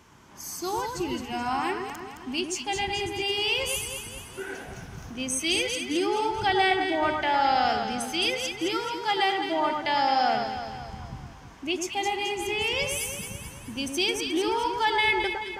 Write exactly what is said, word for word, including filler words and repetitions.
So children, which color is this? This is blue color bottle. This is blue color bottle. Which color is this? This is blue colored